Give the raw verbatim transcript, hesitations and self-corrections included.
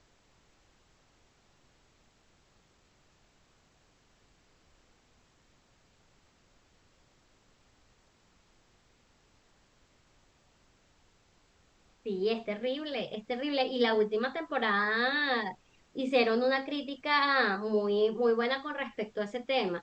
Sí, es terrible, es terrible. Y la última temporada hicieron una crítica muy, muy buena con respecto a ese tema.